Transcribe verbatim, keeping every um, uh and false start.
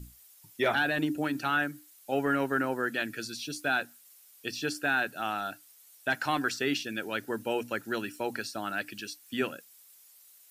yeah. at any point in time over and over and over again. Cause it's just that, it's just that, uh, that conversation that like, we're both like really focused on. I could just feel it.